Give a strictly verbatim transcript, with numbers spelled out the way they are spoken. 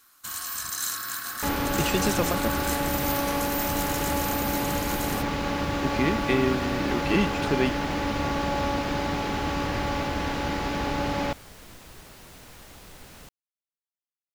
Et tu fais sept cent cinquante. Ok, et ok, et tu te réveilles.